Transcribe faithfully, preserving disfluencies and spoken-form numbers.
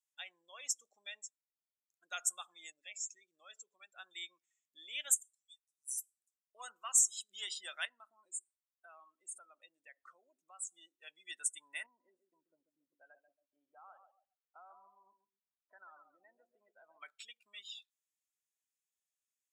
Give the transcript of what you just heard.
ein neues Dokument. Und dazu machen wir hier einen Rechtsklick, neues Dokument anlegen, leeres Dokument. Und was wir hier reinmachen, ist, ähm, ist dann am Ende der Code, was wir, äh, wie wir das Ding nennen, ist im Prinzip relativ egal. Ähm, keine Ahnung, wir nennen das Ding jetzt einfach mal Klick mich.